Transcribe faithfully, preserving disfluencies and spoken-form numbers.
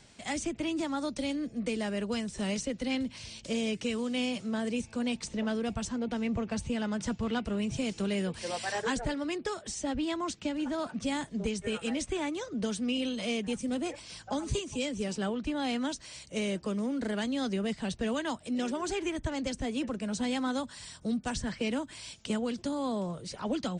A ese tren llamado Tren de la Vergüenza, ese tren eh, que une Madrid con Extremadura, pasando también por Castilla-La Mancha, por la provincia de Toledo. Hasta el momento sabíamos que ha habido ya desde en este año, dos mil diecinueve, once incidencias, la última además eh, con un rebaño de ovejas. Pero bueno, nos vamos a ir directamente hasta allí porque nos ha llamado un pasajero que ha vuelto, ha vuelto